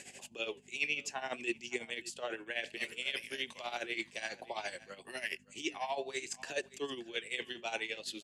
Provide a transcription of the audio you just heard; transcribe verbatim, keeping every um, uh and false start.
But anytime that D M X started rapping, everybody got quiet, bro. Right. He always cut through what everybody else was